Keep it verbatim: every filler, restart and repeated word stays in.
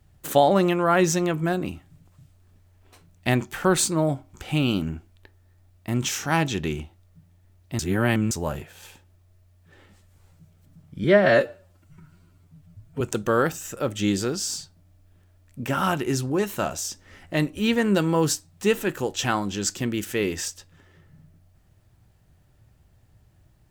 falling and rising of many, and personal pain and tragedy in Zeram's life. Yet, with the birth of Jesus, God is with us, and even the most difficult challenges can be faced